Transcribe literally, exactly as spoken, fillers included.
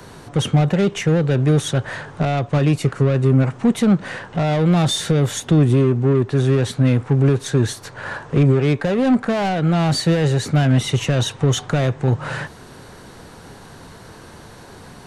Посмотреть, чего добился а, политик Владимир Путин. А, у нас в студии будет известный публицист Игорь Яковенко. На связи с нами сейчас по скайпу